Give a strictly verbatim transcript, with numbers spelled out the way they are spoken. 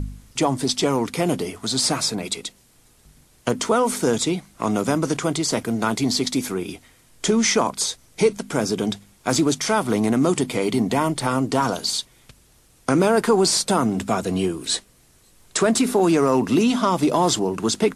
John Fitzgerald Kennedy was assassinated. At twelve thirty, on November the twenty-second, nineteen sixty-three, two shots hit the president as he was travelling in a motorcade in downtown Dallas. America was stunned by the news. twenty-four-year-old Lee Harvey Oswald was picked